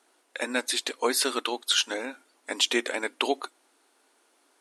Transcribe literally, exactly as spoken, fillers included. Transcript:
Ändert sich der äußere Druck zu schnell, entsteht eine Druck